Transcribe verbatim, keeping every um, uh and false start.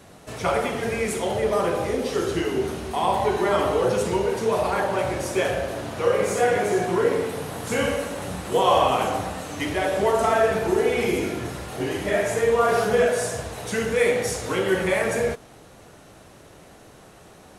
Try to keep your knees only about an inch or two off the ground, or just move it to a high plank instead. thirty seconds in three, two, one. Keep that core tight and breathe. If you can't stabilize your hips, two things. Bring your hands in.